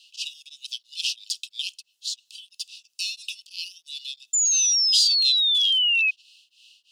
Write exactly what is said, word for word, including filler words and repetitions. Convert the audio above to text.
authority with a mission to connect, support, and empower women all over C E O.